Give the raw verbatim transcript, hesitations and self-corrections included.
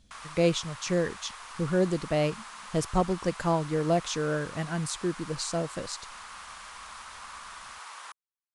Congregational Church, who heard the debate, has publicly called your lecturer an unscrupulous sophist.